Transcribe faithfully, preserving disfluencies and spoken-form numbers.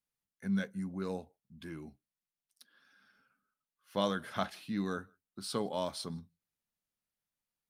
and that you will do. Father God, you are so awesome.